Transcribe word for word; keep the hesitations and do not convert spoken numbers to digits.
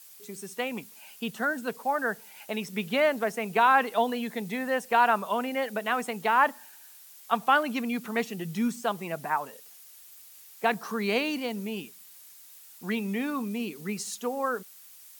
to sustain me. He turns the corner and he begins by saying, God, only you can do this. God, I'm owning it. But now he's saying, God, I'm finally giving you permission to do something about it. God, create in me, renew me, restore